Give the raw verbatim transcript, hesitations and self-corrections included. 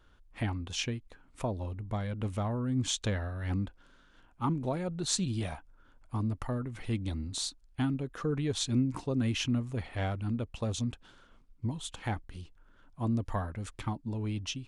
handshake followed by a devouring stare and "I'm glad to see ye" on the part of Higgins, and a courteous inclination of the head and a pleasant "most happy" on the part of Count Luigi.